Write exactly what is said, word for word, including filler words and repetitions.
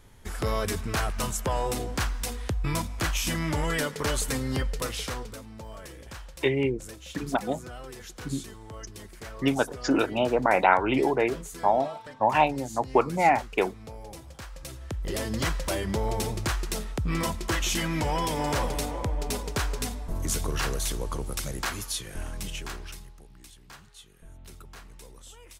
Ходит на танцпол, но почему я просто не пошел домой? Ê, nhưng mà nhưng mà thật sự là nghe cái bài Đào Liễu đấy nó nó hay nha, nó cuốn nha, kiểu Я не пойму, но почему? И закружилось все вокруг, как на репите. Ничего уже не помню, извините, только помню голос.